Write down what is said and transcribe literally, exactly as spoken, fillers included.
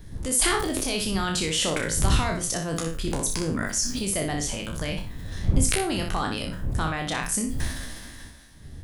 This habit of taking onto your shoulders the harvest of other people's bloomers, he said meditatively, is growing upon you, Comrade Jackson.